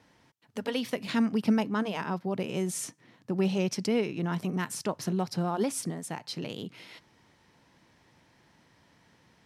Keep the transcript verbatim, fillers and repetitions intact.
The belief that can, we can make money out of what it is that we're here to do. You know, I think that stops a lot of our listeners, actually.